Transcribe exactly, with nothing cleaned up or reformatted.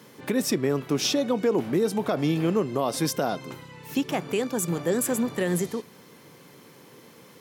Crescimento chegam pelo mesmo caminho no nosso estado. Fique atento às mudanças no trânsito